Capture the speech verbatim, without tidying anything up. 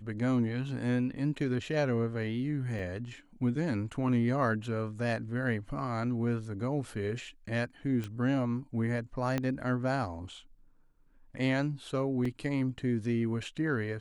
begonias and into the shadow of a yew hedge, within twenty yards of that very pond with the goldfish at whose brim we had plighted our vows. And so we came to the wisteria